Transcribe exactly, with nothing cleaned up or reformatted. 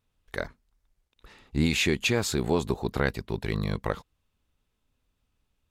К. Еще час, и воздух утратит утреннюю прохладу.